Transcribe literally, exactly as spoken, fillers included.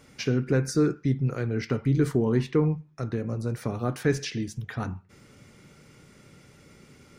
Stellplätze bieten eine stabile Vorrichtung, an der man sein Fahrrad festschließen kann.